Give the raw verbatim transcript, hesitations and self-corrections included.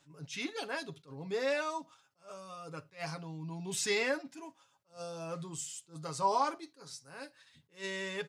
antiga, né, do Ptolomeu, uh, da Terra no, no, no centro, uh, dos, das órbitas, né, e